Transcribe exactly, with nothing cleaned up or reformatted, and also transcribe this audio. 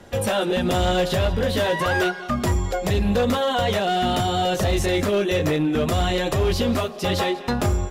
Tame ma shabrusha tame Nindo maya Sai sai kole nindo maya Goshin bakche shai